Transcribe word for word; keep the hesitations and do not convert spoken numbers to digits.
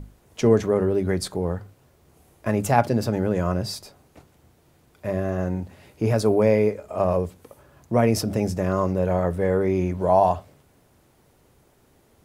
George wrote a really great score, and he tapped into something really honest, and he has a way of writing some things down that are very raw